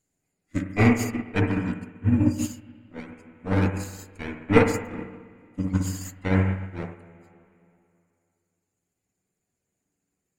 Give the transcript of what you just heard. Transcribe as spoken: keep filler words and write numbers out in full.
He also underwent moves like Rice Leicester to his star rocket.